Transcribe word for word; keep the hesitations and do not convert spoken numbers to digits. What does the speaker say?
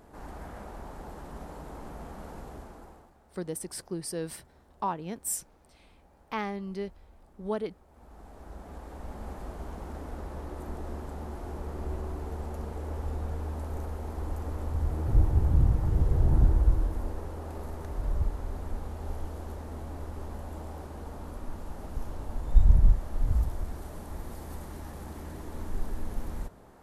for this exclusive audience. And what it